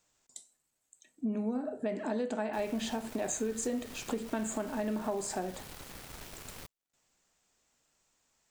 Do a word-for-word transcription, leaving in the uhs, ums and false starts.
Nur wenn alle drei Eigenschaften erfüllt sind, spricht man von einem Haushalt.